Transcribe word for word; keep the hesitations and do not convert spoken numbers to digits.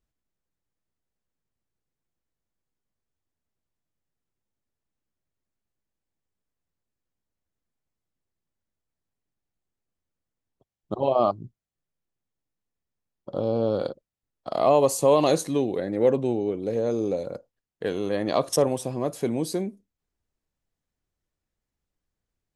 هو اه آه، بس هو ناقص له يعني برضو اللي هي ال... ال... يعني اكتر مساهمات في الموسم.